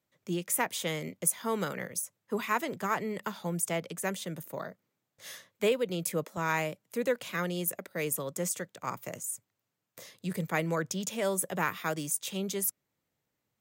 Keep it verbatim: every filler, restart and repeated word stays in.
The exception is homeowners who haven't gotten a homestead exemption before. They would need to apply through their county's appraisal district office. You can find more details about how these changes